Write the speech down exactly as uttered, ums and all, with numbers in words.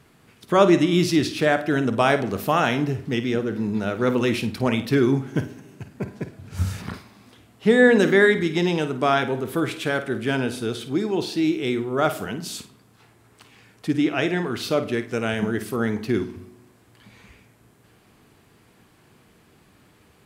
It's probably the easiest chapter in the Bible to find, maybe other than uh, Revelation twenty-two. Here in the very beginning of the Bible, the first chapter of Genesis, we will see a reference to the item or subject that I am referring to.